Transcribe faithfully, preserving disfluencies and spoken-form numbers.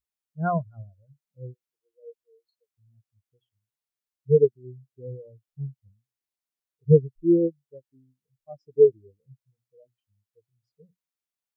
Now, however, as to the way grace of the mathematician, notably Georg Cantor, it has appeared that the impossibility of infinite collections was a mistake.